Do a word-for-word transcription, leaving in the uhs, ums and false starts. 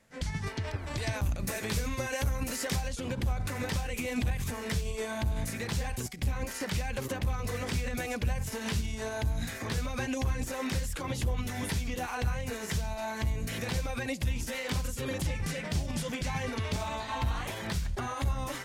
Yeah, Baby, nimm meine Hand, ich hab alles schon gepackt, komm, wir beide gehen weg von mir. Sieh, der Jet ist getankt, ich hab Geld auf der Bank und noch jede Menge Plätze hier. Und immer wenn du einsam bist, komm ich rum, du musst nie wieder alleine sein. Denn immer wenn ich dich sehe, macht es in mir tick, tick, boom, so wie deine Mama.